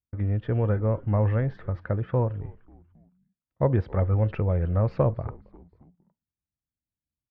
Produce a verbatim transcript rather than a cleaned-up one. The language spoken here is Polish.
zaginięcie młodego małżeństwa z Kalifornii. Obie sprawy łączyła jedna osoba.